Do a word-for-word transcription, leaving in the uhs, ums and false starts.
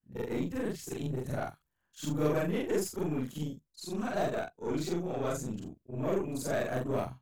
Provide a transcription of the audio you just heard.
da ɗari tara da casa'in da tara. Shugabannin da suka mulki sun haɗa da Olusegun Obasanjo, Umaru Musa Yar'Adua,